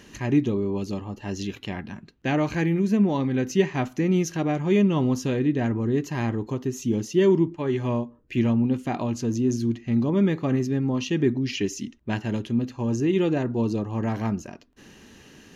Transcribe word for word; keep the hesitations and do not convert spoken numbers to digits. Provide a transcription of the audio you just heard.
خرید را به بازارها تزریق کردند. در آخرین روز معاملاتی هفته نیز خبرهای نامساعدی درباره تحرکات سیاسی اروپایی‌ها پیرامون فعالسازی زود هنگام مکانیزم ماشه به گوش رسید و تلاطم تازه‌ای را در بازارها رقم زد.